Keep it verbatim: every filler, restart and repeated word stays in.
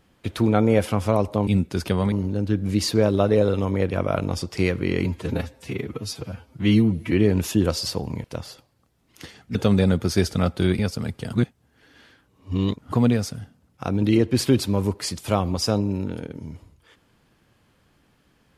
Du tonar ner framförallt om inte ska vara med. Den typ visuella delen av medievärlden, alltså tv, internet-tv och sådär. Vi gjorde ju det under fyra säsonger. Alltså. Vet du om det nu på sistone att du är så mycket? Mm. Kommer det sig? Ja, men det är ett beslut som har vuxit fram och sen...